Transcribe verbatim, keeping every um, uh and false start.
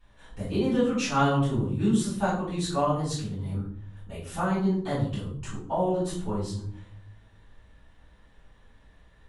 that any little child who will use the faculties God has given him may find an antidote to all its poison